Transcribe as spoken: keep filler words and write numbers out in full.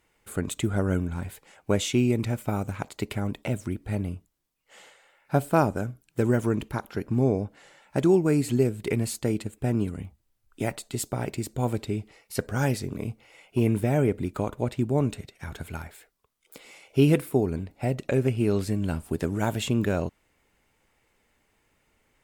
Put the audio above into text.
different to her own life, where she and her father had to count every penny. Her father, the Reverend Patrick Moore, had always lived in a state of penury, yet despite his poverty, surprisingly, he invariably got what he wanted out of life. He had fallen head over heels in love with a ravishing girl